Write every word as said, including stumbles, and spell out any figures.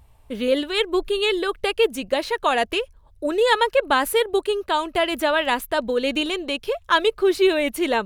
রেলওয়ের বুকিংয়ের লোকটাকে জিজ্ঞাসা করাতে উনি আমাকে বাসের বুকিং কাউন্টারে যাওয়ার রাস্তা বলে দিলেন দেখে আমি খুশি হয়েছিলাম।